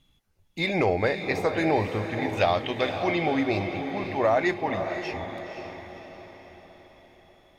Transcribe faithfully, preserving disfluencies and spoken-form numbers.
Il nome è stato inoltre utilizzato da alcuni movimenti culturali e politici.